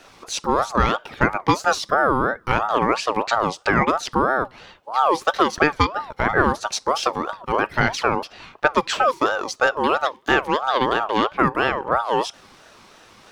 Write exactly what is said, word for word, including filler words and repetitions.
Schools like Harvard Business School and University of Utah's Darden School use the case method almost exclusively in classrooms, but the truth is that more than every leading M B A program rules